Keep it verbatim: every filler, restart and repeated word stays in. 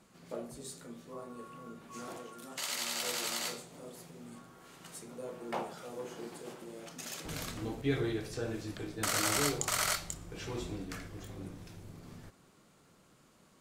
В политическом плане в нашем государстве всегда были хорошие, теплые отношения. Но первый официальный визит президента Молдовы пришлось не делать.